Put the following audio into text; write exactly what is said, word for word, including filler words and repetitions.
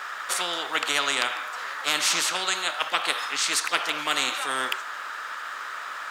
full regalia, and she's holding a bucket. She's collecting money for